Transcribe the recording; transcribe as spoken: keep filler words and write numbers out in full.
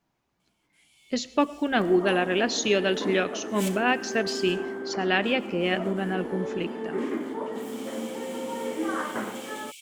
És poc coneguda la relació dels llocs on va exercir Salari Aquea durant el conflicte.